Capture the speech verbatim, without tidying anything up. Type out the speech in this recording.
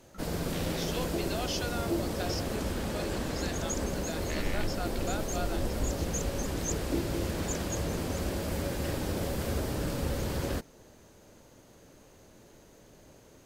صبح بیدار شدم با تصمیم کاری که تو ذهنم بوده در یازده ساعت بعد باید انجام بدم.